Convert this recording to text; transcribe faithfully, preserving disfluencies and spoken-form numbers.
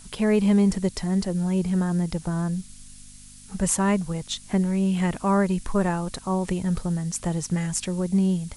carried him into the tent and laid him on the divan, beside which Henry had already put out all the implements that his master would need.